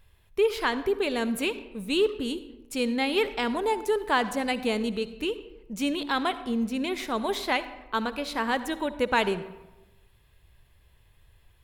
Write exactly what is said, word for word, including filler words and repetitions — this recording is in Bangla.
তে শান্তি পেলাম যে ভিপি চেন্নাইয়ের এমন একজন কাজ জানা জ্ঞানী ব্যক্তি যিনি আমার ইঞ্জিনের সমস্যায় আমাকে সাহায্য করতে পারেন।